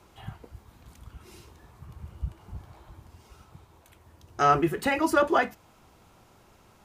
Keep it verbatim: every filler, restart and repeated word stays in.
Um, if it tangles up like